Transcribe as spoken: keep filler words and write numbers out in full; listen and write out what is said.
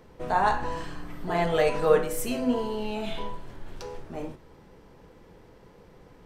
Kita main Lego di sini. Main